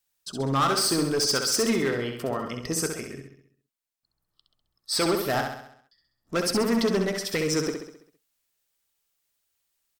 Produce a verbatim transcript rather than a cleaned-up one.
will not assume the subsidiary form anticipated. So with that, let's move into the next phase of the